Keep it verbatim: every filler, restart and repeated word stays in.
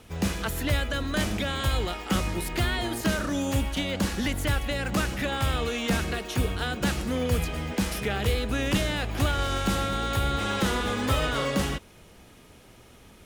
А следом от гала опускаются руки, летят вверх бокалы, я хочу отдохнуть, скорей бы реклама.